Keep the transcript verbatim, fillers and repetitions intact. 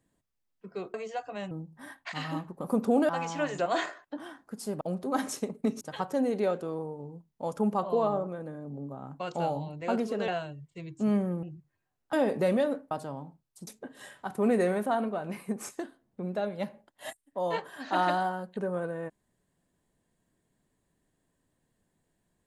그 하기 시작하면 아, 그렇구나. 그럼 돈을, 하기 아, 싫어지잖아? 그치. 엉뚱한 질문이 진짜 같은 일이어도, 어, 돈 받고 어, 하면은 뭔가, 맞아. 어, 어, 내가 하기 돈을 싫은, 내야 재밌지. 음, 응. 돈을 내면, 맞아. 진짜. 아, 돈을 내면서 하는 거 아니지? 농담이야. 어, 아, 그러면은,